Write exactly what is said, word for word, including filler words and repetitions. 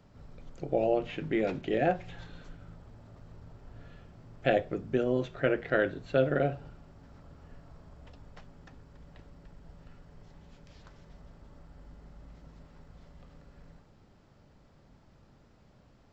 The wallet should be ungapped, packed with bills, credit cards, et cetera.